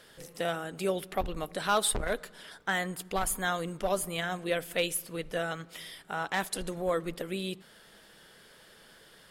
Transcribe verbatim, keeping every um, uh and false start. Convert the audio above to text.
The, the old problem of the housework, and plus now in Bosnia we are faced with, um, uh, after the war, with the re-